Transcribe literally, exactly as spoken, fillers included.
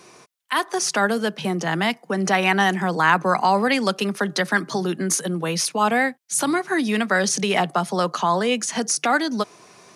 At the start of the pandemic, when Diana and her lab were already looking for different pollutants in wastewater, some of her university at Buffalo colleagues had started looking